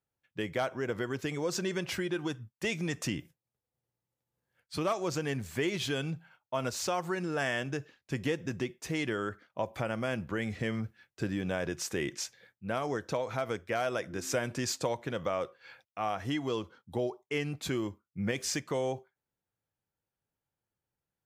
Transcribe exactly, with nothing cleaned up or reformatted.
They got rid of everything. It wasn't even treated with dignity. So that was an invasion on a sovereign land to get the dictator of Panama and bring him to the United States. Now we're talk have a guy like DeSantis talking about uh, he will go into Mexico